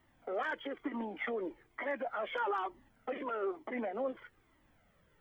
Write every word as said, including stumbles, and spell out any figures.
la aceste minciuni, cred așa la primul prim enunț,